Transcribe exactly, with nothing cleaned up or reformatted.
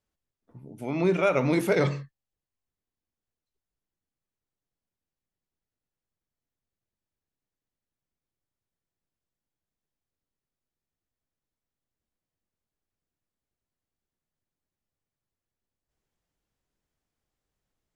Fue muy raro, muy feo.